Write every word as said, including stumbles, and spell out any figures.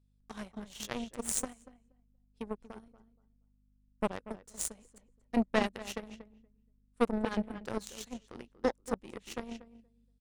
I am ashamed to say, he replied, but I ought to say it, and bear the shame, for the man who does shamefully ought to be ashamed.